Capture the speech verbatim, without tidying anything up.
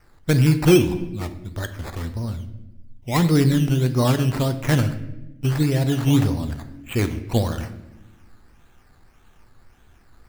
Then he too left the breakfast table and, wandering into the garden, saw Kenneth busy at his easel in a shaded corner.